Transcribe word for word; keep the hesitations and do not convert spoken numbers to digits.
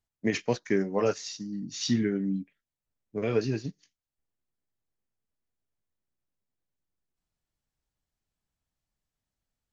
Mais je pense que voilà, si, si le. Ouais, vas-y, vas-y.